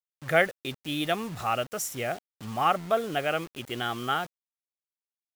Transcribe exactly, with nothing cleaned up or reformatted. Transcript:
गढ़् इतीदं भारतस्य मार्बल् नगरम् इति नाम्ना